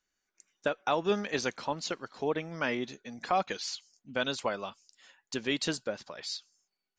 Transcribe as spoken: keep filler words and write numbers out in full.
The album is a concert recording made in Caracas, Venezuela, De Vita's birthplace.